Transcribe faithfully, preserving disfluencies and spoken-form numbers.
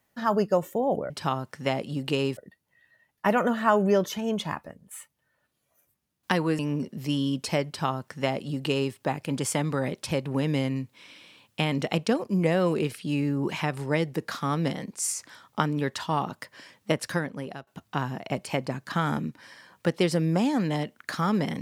how we go forward. Talk that you gave. I don't know how real change happens. I was in the TED Talk that you gave back in December at TED Women, and I don't know if you have read the comments on your talk that's currently up uh, at T E D dot com, but there's a man that commented